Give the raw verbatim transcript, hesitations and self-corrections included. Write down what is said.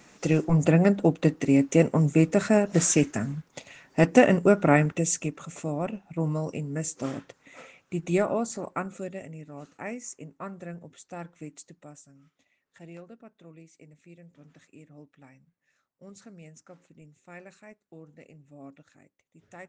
om dringend op te tree teen onwettige besetting. Hitte in oop ruimte skep gevaar, rommel en misdaad. Die D A sal antwoorde in die raad eis en aandring op sterk wetstoepassing, gereelde patrollies en 'n vyf-en-twintig uur hulplyn. Ons gemeenskap verdien veiligheid, orde en waardigheid. Die tyd